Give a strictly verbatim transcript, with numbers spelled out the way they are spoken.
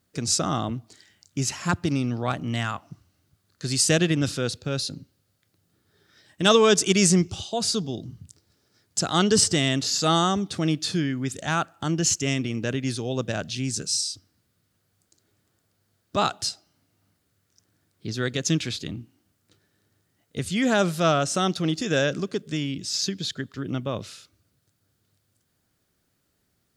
second psalm is happening right now because he said it in the first person. In other words, it is impossible to understand Psalm twenty-two without understanding that it is all about Jesus. But here's where it gets interesting. If you have uh, Psalm twenty-two there, look at the superscript written above.